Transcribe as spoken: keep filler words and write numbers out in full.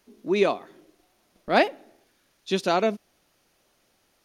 we are, right? Just out of